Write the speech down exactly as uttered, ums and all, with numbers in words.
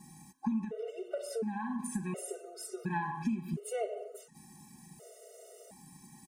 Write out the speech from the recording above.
Quindi il personale savesse nus lograr pli effizient.